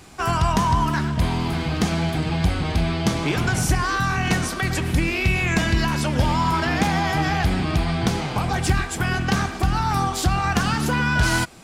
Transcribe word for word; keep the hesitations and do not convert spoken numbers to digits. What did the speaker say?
In the science makes you feel as a wanted of a judgment that falls on us.